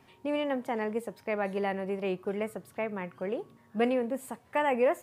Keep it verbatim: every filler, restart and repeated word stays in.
ನೀವು ನಮ್ಮ ಚಾನಲ್ಗೆ ಸಬ್ಸ್ಕ್ರೈಬ್ ಆಗಿಲ್ಲ ಅನ್ನೋದಿದ್ರೆ ಈ ಕೂಡಲೇ ಸಬ್ಸ್ಕ್ರೈಬ್ ಮಾಡ್ಕೊಳ್ಳಿ. ಬನ್ನಿ ಒಂದು ಸಕ್ಕತ್ತಾಗಿರೋ